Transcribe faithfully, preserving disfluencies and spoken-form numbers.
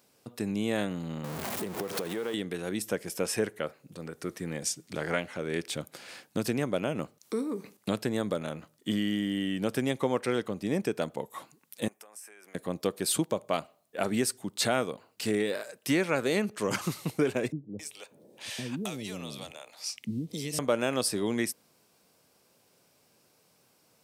Tenían en Puerto Ayora y en Bellavista, que está cerca, donde tú tienes la granja, de hecho, no tenían banano. Uh. No tenían banano. Y no tenían cómo traer el continente tampoco. Entonces me contó que su papá había escuchado que tierra adentro de la isla había unos bananos. Y eran bananos según la historia